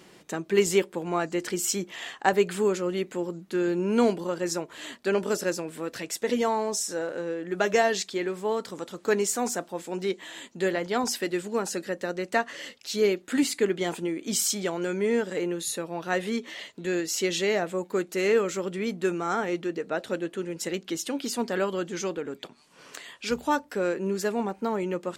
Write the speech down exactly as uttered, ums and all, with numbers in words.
C'est un plaisir pour moi d'être ici avec vous aujourd'hui pour de nombreuses raisons. De nombreuses raisons. Votre expérience, euh, le bagage qui est le vôtre, votre connaissance approfondie de l'Alliance fait de vous un secrétaire d'État qui est plus que le bienvenu ici en Namur et nous serons ravis de siéger à vos côtés aujourd'hui, demain et de débattre de toute une série de questions qui sont à l'ordre du jour de l'OTAN. Je crois que nous avons maintenant une opportunité